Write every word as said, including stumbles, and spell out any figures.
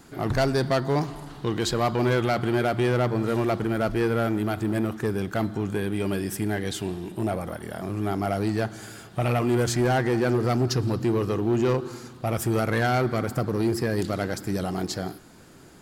Alcalde Paco, porque se va a poner la primera piedra, pondremos la primera piedra ni más ni menos que del campus de biomedicina, que es un, una barbaridad, es una maravilla para la universidad, que ya nos da muchos motivos de orgullo para Ciudad Real, para esta provincia y para Castilla-La Mancha.